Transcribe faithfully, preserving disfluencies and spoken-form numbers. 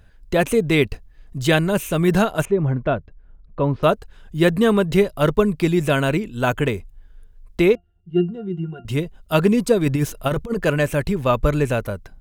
त्याचे देठ, ज्यांना समिधा असे म्हणतात कंसात यज्ञामध्ये अर्पण केली जाणारी लाकडे, ते यज्ञविधीमध्ये अग्नीच्या विधीस अर्पण करण्यासाठी वापरले जातात.